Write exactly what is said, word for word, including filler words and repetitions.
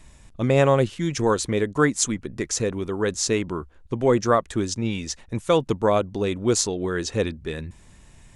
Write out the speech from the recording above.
A man on a huge horse made a great sweep at Dick's head with a red saber. The boy dropped to his knees and felt the broad blade whistle where his head had been.